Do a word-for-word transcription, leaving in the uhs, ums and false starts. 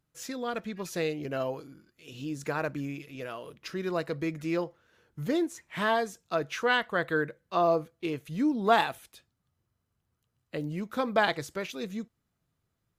See a lot of people saying, you know, he's got to be, you know, treated like a big deal. Vince has a track record of if you left and you come back, especially if you